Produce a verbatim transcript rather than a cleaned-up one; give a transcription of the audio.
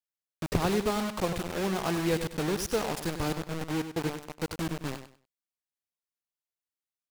Die Taliban konnten ohne alliierte Verluste aus den beiden Unruheprovinzen vertrieben werden.